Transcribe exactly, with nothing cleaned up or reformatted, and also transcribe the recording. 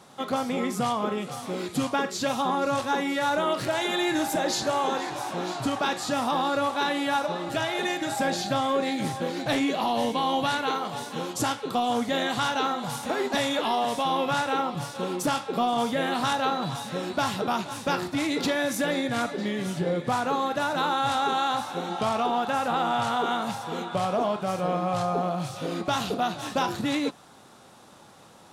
میذاری تو بچه ها رو غیرا خیلی دوستش داری تو بچه ها رو غیرا خیلی دوستش داری ای آب آورم سقای حرم ای آب آورم سقای حرم به به وقتی که زینب میگه برادرم برادرم برادرم به به وقتی